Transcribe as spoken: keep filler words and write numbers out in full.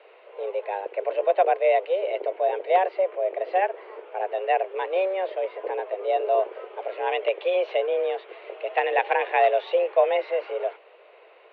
indicadas. Que por supuesto a partir de aquí esto puede ampliarse, puede crecer para atender más niños. Hoy se están atendiendo aproximadamente quince niños que están en la franja de los cinco meses y los